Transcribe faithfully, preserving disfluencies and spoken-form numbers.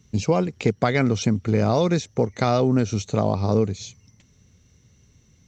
mensual que pagan los empleadores por cada uno de sus trabajadores.